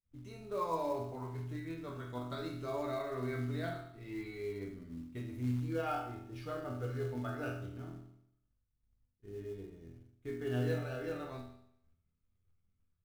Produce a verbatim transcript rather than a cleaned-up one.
Entiendo, por lo que estoy viendo recortadito ahora, ahora lo voy a ampliar, eh, que en definitiva este, Schwarman perdió con McGrady, ¿no? Eh, qué pena, había, había